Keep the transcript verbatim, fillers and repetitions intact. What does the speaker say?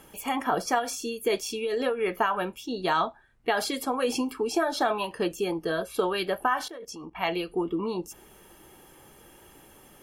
参考消息在七月六日发文辟谣，表示从卫星图像上面可见的所谓的发射井排列过度密集。